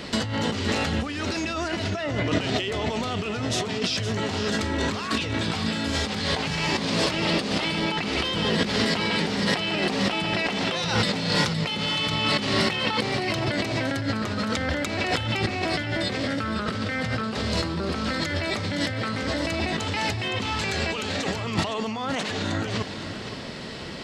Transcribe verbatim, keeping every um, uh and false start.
Well, you can do anything but let me over my blue suede shoe. Rock it.